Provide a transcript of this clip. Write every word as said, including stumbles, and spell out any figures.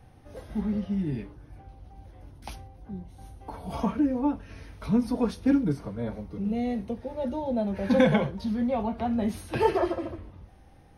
ほい。これは簡素化してるんですかね、本当に。ね、どこがどうなのかちょっと自分には分かんないです。